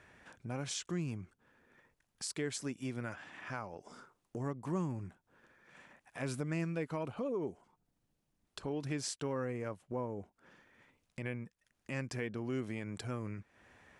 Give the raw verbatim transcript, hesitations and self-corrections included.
Not a scream, scarcely even a howl or a groan, as the man they called Ho told his story of woe in an antediluvian tone.